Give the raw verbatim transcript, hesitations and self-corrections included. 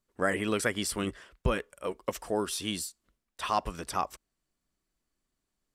right? He looks like he's swinging, but of course he's top of the top.